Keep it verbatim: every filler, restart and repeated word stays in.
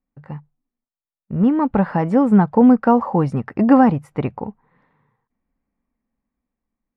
Мимо проходил знакомый колхозник и говорит старику: